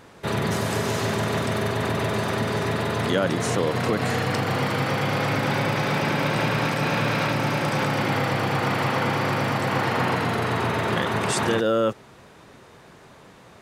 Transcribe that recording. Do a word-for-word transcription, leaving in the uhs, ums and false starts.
Yeah, I need to fill up quick. Instead of